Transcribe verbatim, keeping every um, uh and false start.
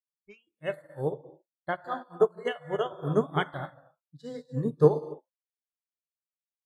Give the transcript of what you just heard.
T F O ᱴᱟᱠᱟ ᱩᱰᱩᱠ ᱨᱮᱭᱟᱜ ᱦᱚᱨᱟ ᱩᱱᱟᱹᱜ ᱟᱸᱴᱟ ᱡᱮ ᱱᱤᱛᱚᱜ